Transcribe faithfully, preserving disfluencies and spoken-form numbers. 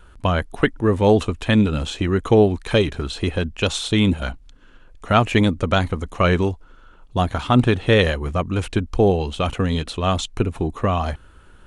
By a quick revolt of tenderness he recalled Kate as he had just seen her, crouching at the back of the cradle, like a hunted hare with uplifted paws uttering its last pitiful cry.